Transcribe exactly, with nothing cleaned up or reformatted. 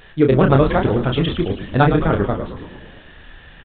You have been one of my most attractive and conscientious pupils, and I have been proud of your progress.